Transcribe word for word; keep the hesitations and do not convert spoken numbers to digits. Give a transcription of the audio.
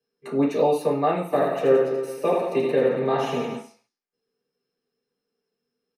which also manufactured stock ticker machines.